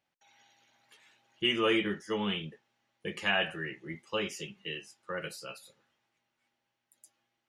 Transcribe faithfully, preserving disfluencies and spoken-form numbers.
He later joined the cadre, replacing his predecessor.